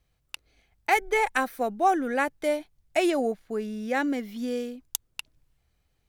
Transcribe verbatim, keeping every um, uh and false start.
Ede afɔ bɔlu la te eye wòƒoe yi yame vie.